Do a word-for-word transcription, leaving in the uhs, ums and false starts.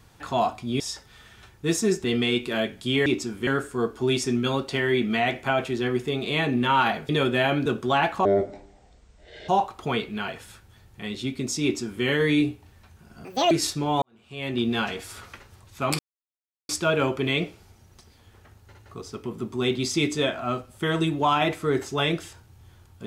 Hawk use. This is, they make uh, gear. It's very for police and military, mag pouches, everything, and knives. You know them, the Black Hawk, Hawk Point knife. And as you can see, it's a very, uh, very small and handy knife. Thumb stud opening. Close up of the blade. You see it's a, a fairly wide for its length.